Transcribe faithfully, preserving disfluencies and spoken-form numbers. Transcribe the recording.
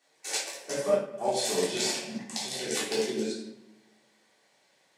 But also, just, just to go through this,